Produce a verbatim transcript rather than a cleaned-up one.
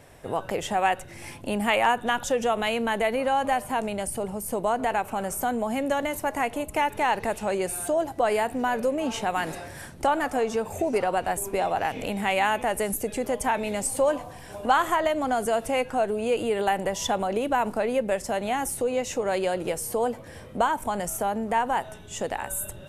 واقع شود. این هیئت نقش جامعه مدنی را در تامین صلح و ثبات در افغانستان مهم دانست و تاکید کرد که حرکت‌های صلح باید مردمی شوند تا نتایج خوبی را به دست بیاورند. این هیئت از انستیتوت تامین صلح و حل منازعات کارویی ایرلند شمالی به همکاری بریتانیا از سوی شورای عالی صلح به افغانستان دعوت شده است.